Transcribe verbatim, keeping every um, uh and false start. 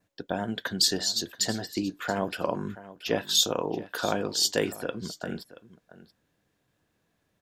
The band consists of Timothy Prudhomme, Jeff Soule, Kyle Statham, and